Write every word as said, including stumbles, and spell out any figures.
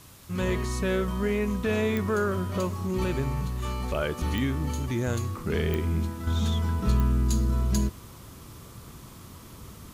Makes every endeavor of living fights beauty and grace.